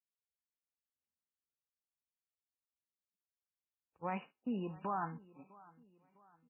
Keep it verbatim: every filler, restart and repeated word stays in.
Плохие банки.